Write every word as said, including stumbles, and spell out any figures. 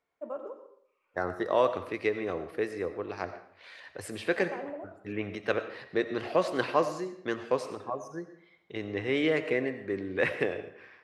برضه؟ يعني في آه، كان في كيميا وفيزيا وكل حاجة، بس مش فاكر حتى علم نفس؟ الإنج طب من من حُسن حظي من حُسن حظي إن هي كانت بال